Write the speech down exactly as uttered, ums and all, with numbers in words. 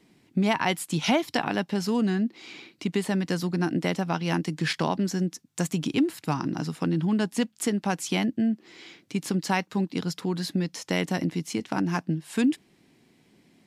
Mehr als die Hälfte aller Personen, die bisher mit der sogenannten Delta-Variante gestorben sind, dass die geimpft waren. Also von den hundertsiebzehn Patienten, die zum Zeitpunkt ihres Todes mit Delta infiziert waren, hatten fünf